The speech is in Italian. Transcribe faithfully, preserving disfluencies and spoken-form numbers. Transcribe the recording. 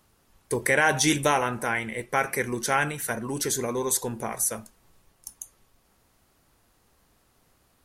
Toccherà a Jill Valentine e Parker Luciani far luce sulla loro scomparsa.